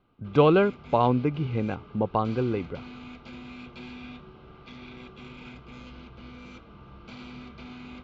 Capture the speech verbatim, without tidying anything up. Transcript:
Dollar ꯄꯥꯎꯟꯗꯒꯤ ꯍꯦꯟꯅ ꯃꯄꯥꯡꯒꯜ ꯂꯩꯕ꯭ꯔꯥ?